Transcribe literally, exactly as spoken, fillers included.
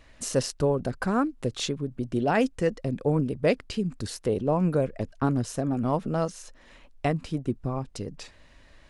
Sess told Akan that she would be delighted and only begged him to stay longer at Anna Semyonovna's, and he departed.